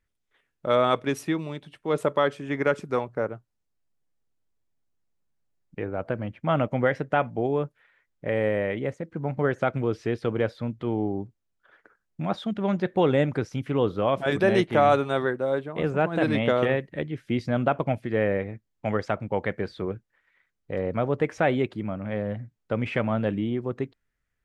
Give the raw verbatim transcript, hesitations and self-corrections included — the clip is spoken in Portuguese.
Ah, aprecio muito, tipo, essa parte de gratidão, cara. Exatamente. Mano, a conversa tá boa. É, e é sempre bom conversar com você sobre assunto, um assunto, vamos dizer, polêmico, assim, Mais filosófico, né? Que delicado, na verdade, é um assunto mais exatamente delicado. é, é difícil, né? Não dá pra confi- é, conversar com qualquer pessoa. É, mas eu vou ter que sair aqui, mano. Estão me chamando ali, eu vou ter que